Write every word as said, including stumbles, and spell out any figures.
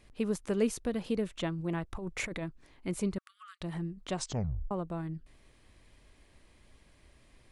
He was the least bit ahead of Jim when I pulled trigger and sent a ball into him just on the collarbone.